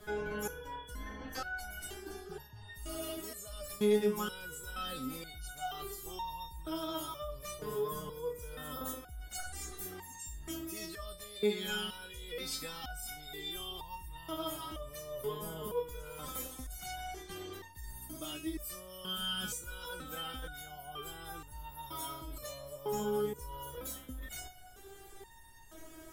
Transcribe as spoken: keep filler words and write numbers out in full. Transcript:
بعدی تو اصلا در